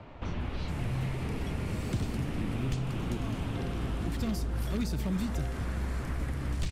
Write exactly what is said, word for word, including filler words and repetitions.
Oh putain, ah oui, ça flambe vite.